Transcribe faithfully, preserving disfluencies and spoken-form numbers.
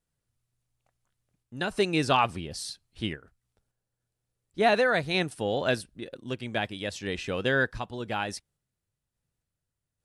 Nothing is obvious here. Yeah, there are a handful, as looking back at yesterday's show, there are a couple of guys